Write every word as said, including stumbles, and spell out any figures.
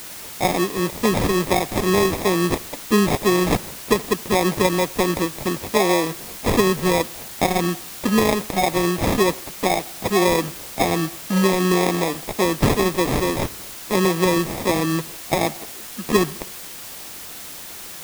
um, increasing vaccinations boosters with the pandemic under control so that um, demand patterns shift back toward um, more normal toward services and away from uh, good